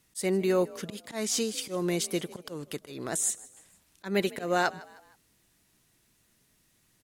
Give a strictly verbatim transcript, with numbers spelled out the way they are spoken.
占領を繰り返し表明していることを受けています。アメリカは